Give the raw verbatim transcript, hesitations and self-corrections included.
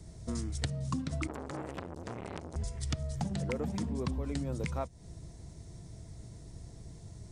Mm. A lot of people were calling me on the cup.